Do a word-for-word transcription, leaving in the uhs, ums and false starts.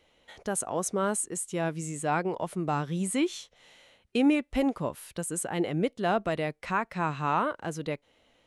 Das Ausmaß ist ja, wie Sie sagen, offenbar riesig. Emil Penkov, das ist ein Ermittler bei der K K H, also der